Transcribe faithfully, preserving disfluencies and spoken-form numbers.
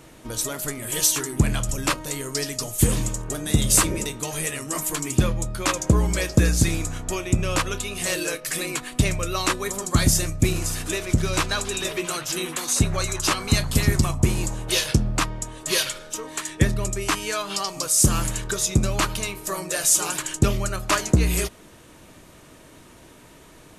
Best learn from your history. When I pull up, they are really gon' feel me. When they ain't see me, they go ahead and run from me. Double cup, promethazine, pulling up, looking hella clean. Came a long way from rice and beans. Living good, now we living our dreams. Don't see why you try me, I carry my beans. Yeah, yeah. It's gonna be a homicide, cause you know I came from that side. Don't wanna fight, you get hit.